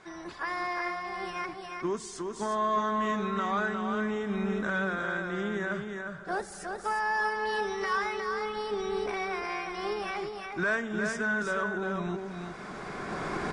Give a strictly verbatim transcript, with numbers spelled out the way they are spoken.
تسقى من عين آنية تسقى من عين آنية ليس لهم